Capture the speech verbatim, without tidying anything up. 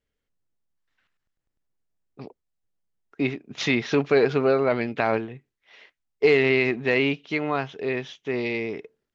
Y sí, súper, súper lamentable. Eh, de ahí, ¿quién más? Este.